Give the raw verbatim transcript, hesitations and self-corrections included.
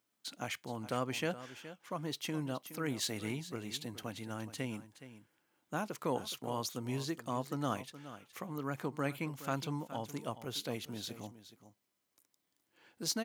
Ashbourne, Derbyshire, from his Tuned Up three C D released in twenty nineteen. That, of course, was The Music of the Night from the record-breaking Phantom of the Opera stage musical. This next